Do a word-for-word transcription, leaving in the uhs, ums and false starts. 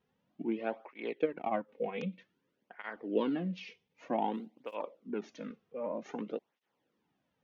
we have created our point at one inch from the distance uh, from the